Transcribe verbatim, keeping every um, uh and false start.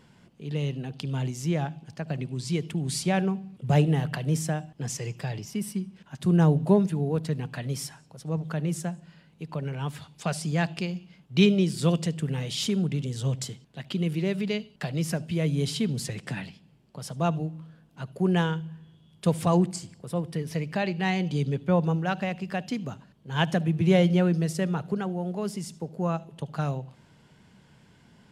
Ile nakimalizia nataka niguzie tu uhusiano baina ya kanisa na serikali. Sisi hatuna ugomvi wowote na kanisa kwa sababu kanisa iko na nafasi yake. Dini zote tunaheshimu dini zote, lakini vile vile kanisa pia iheshimu serikali kwa sababu hakuna tofauti, kwa sababu serikali naye ndiye imepewa mamlaka ya kikatiba, na hata Biblia yenyewe imesema hakuna uongozi isipokuwa utokao